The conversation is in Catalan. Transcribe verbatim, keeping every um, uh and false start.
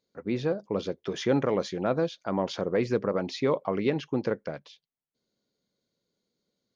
Supervisa les actuacions relacionades amb els serveis de prevenció aliens contractats.